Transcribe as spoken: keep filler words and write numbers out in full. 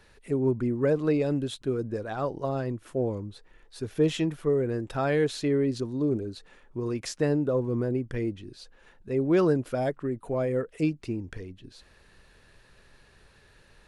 it will be readily understood that outline forms sufficient for an entire series of lunas will extend over many pages. They will, in fact, require eighteen pages.